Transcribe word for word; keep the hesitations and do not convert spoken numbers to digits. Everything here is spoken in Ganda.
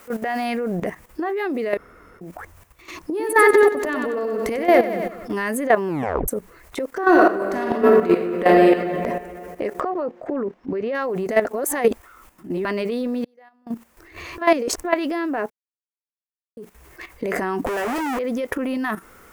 ludda n'erudda nabyo mbirabye nyinza nti okutambula obutereevu nga nzira mu maaso kyokka nga bw'otambula oludda n'erudda ekkobo ekkulu bwe lyawulira osayi liba ne liyimiriramu baligamba leka nkulabye engeri gye tulina